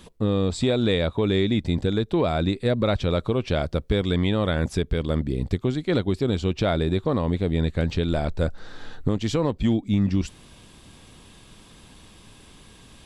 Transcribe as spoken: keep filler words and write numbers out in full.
eh, si allea con le elite intellettuali e abbraccia la crociata per le minoranze e per l'ambiente, così che la questione sociale ed economica viene cancellata. Non ci sono più ingiustizie